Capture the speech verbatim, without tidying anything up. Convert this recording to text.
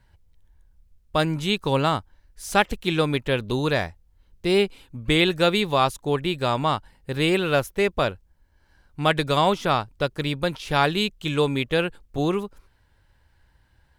पणजी कोला सट्ठ किलोमीटर दूर ऐ ते Belagavi Vasco D gamma rail रस्ते पर मडगाँव शा तकरीबन छेआली किलोमीटर पूर्व